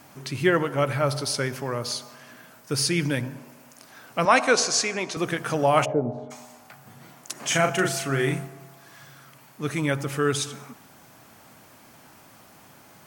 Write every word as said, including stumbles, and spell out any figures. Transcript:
to hear what God has to say for us this evening. I'd like us this evening to look at Colossians chapter three, looking at the first